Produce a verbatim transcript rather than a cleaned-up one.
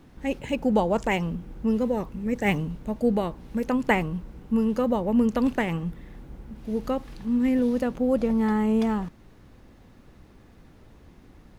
ให้ให้กูบอกว่าแต่งมึงก็บอกไม่แต่งพอกูบอกไม่ต้องแต่งมึงก็บอกว่ามึงต้องแต่งกูก็ไม่รู้จะพูดยังไงอ่ะ